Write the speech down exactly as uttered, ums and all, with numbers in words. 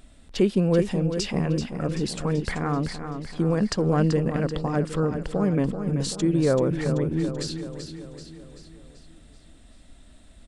Taking with him ten of his twenty pounds, he went to London and applied for employment in the studio of Henry Hooks.